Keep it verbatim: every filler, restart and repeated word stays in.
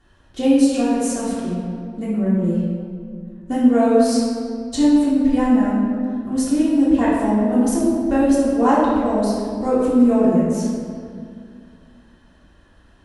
Jane struck it softly, lingeringly, then rose, turned from the piano, and was leaving the platform when a sudden burst of wild applause broke from the audience.